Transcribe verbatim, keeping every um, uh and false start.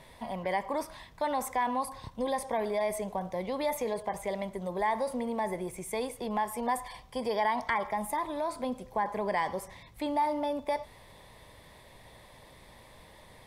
En Veracruz conozcamos nulas probabilidades en cuanto a lluvia, cielos parcialmente nublados, mínimas de dieciséis y máximas que llegarán a alcanzar los veinticuatro grados. Finalmente,